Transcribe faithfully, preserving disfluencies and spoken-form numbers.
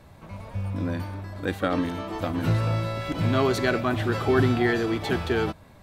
And they, they found me and taught me this stuff. Noah's got a bunch of recording gear that we took to